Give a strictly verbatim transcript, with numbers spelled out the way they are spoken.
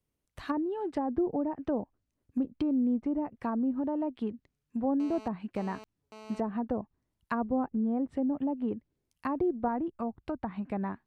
ᱛᱷᱟᱱᱤᱭᱚ ᱡᱟᱫᱩ ᱚᱲᱟᱜ ᱫᱚ ᱢᱤᱫᱴᱮᱱ ᱱᱤᱡᱮᱨᱟᱜ ᱠᱟᱹᱢᱤᱦᱚᱨᱟ ᱞᱟᱹᱜᱤᱫ ᱵᱚᱱᱫᱚ ᱛᱟᱦᱮᱸ ᱠᱟᱱᱟ, ᱡᱟᱦᱟᱸ ᱫᱚ ᱟᱵᱚᱣᱟᱜ ᱧᱮᱞ ᱥᱮᱱᱚᱜ ᱞᱟᱹᱜᱤᱫ ᱟᱹᱰᱤ ᱵᱟᱹᱲᱤᱡ ᱚᱠᱛᱚ ᱛᱟᱦᱮᱸ ᱠᱟᱱᱟ ᱾